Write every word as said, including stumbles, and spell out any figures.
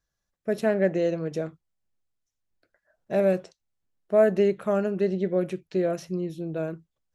Paçanga diyelim hocam. Evet. Bu arada deli, karnım deli gibi acıktı ya senin yüzünden.